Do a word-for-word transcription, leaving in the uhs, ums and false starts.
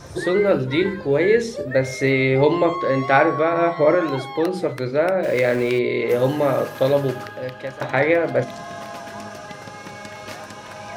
وصلنا لديل كويس، بس هم انت عارف بقى حوار السبونسرز ده، يعني هم طلبوا كذا حاجة بس